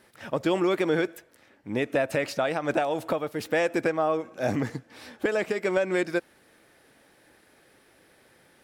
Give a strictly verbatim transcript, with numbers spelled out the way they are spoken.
Und darum schauen wir heute nicht den Text an, haben wir den Aufgabe für später dann mal. Ähm, vielleicht irgendwann wieder.